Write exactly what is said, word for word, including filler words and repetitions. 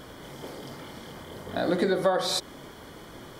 Uh, look at the verse